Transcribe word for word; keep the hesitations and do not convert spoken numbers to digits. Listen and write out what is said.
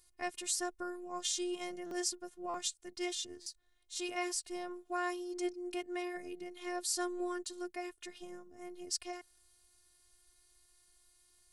After supper, while she and Elizabeth washed the dishes, she asked him why he didn't get married and have someone to look after him and his cat.